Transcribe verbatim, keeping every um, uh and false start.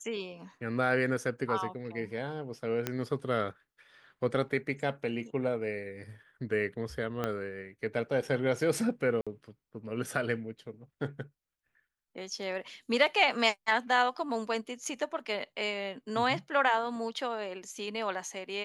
Sí. Y andaba bien escéptico, así Ah, como que ok. dije, ah, pues a ver si no es otra, otra típica película de, de, ¿cómo se llama? De que trata de ser graciosa, pero pues, pues, no le sale mucho, ¿no? Qué chévere. Mira que me has dado como un buen tipcito porque eh, no he Ujú, explorado mucho el cine o las series